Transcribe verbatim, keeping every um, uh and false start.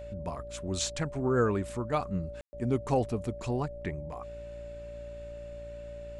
box was temporarily forgotten in the cult of the collecting box.